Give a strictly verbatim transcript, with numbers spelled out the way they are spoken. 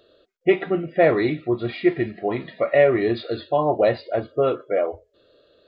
Hickman Ferry was a shipping point for areas as far west as Burkeville.